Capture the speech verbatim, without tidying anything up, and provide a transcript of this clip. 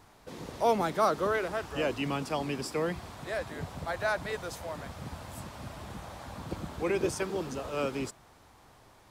Oh my god, go right ahead, bro. Yeah, do you mind telling me the story? Yeah, dude. My dad made this for me. What are the symbols of uh, these?